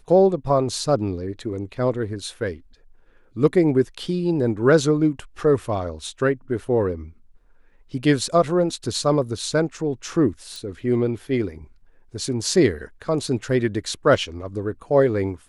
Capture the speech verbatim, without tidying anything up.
called upon suddenly to encounter his fate, looking with keen and resolute profile straight before him, he gives utterance to some of the central truths of human feeling, the sincere, concentrated expression of the recoiling